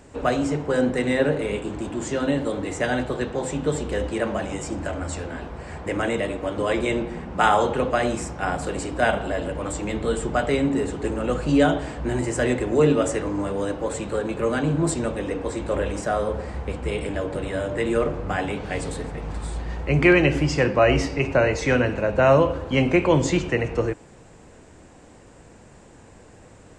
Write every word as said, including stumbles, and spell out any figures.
Países puedan tener eh, instituciones donde se hagan estos depósitos y que adquieran validez internacional. De manera que cuando alguien va a otro país a solicitar la, el reconocimiento de su patente, de su tecnología, no es necesario que vuelva a hacer un nuevo depósito de microorganismos, sino que el depósito realizado este, en la autoridad anterior vale a esos efectos. ¿En qué beneficia al país esta adhesión al tratado y en qué consisten estos depósitos?